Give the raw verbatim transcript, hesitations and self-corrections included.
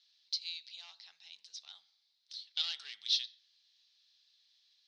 to P R campaigns as well. And I agree, we should